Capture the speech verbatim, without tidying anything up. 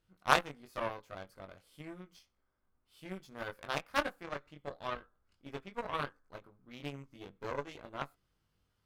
I think Yssaril Tribe's got a huge, huge nerf, and I kind of feel like people aren't, either people aren't, like, reading the ability enough,